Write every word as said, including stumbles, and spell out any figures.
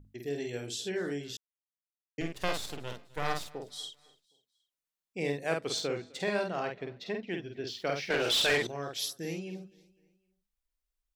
video series, New Testament Gospels. In episode ten, I continued the discussion of Saint Mark's theme